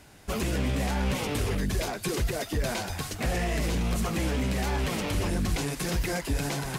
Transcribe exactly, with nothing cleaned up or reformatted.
Mamma mia, dove cacchia, te la cacchia. Ehi, mamma mia, mamma mia, te la cacchia.